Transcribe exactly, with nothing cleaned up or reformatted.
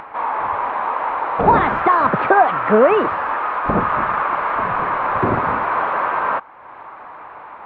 What a stop! Good grief!